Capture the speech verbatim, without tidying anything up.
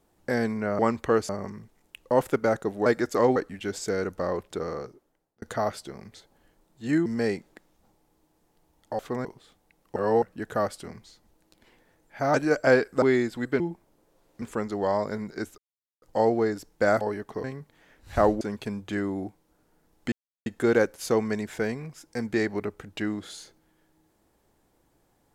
And uh, one person, um, off the back of what, like it's all what you just said about uh, the costumes, you make all or your costumes. How did I, always, we've been friends a while, and it's always back all your clothing, how one can do, be good at so many things, and be able to produce